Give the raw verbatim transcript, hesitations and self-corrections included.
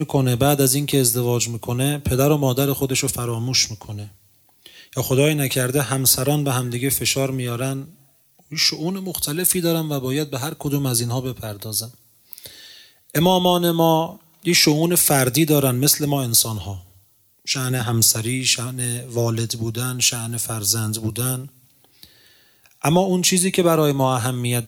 میکنه بعد از اینکه ازدواج میکنه پدر و مادر خودش رو فراموش میکنه، یا خدای نکرده همسران به همدیگه فشار میارن، شؤون مختلفی دارن و باید به هر کدوم از اینها بپردازن. امامان ما یه شؤون فردی دارن مثل ما انسان ها، شأن همسری، شأن والد بودن، شأن فرزند بودن، اما اون چیزی که برای ما اهمیت